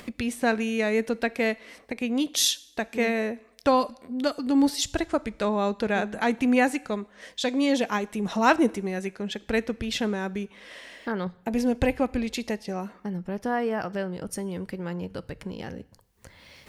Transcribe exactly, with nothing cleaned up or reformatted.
písali a je to také, také nič, také... To, no, no musíš prekvapiť toho autora aj tým jazykom. Však nie, že aj tým, hlavne tým jazykom, však preto píšeme, aby, aby sme prekvapili čitateľa. Áno, preto aj ja veľmi oceňujem, keď má niekto pekný jazyk.